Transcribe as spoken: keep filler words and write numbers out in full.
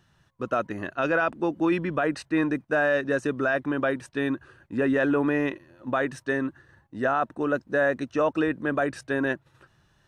बताते हैं। अगर आपको कोई भी वाइट स्टेन दिखता है, जैसे ब्लैक में वाइट स्टेन या येलो में वाइट स्टेन, या आपको लगता है कि चॉकलेट में वाइट स्टेन है,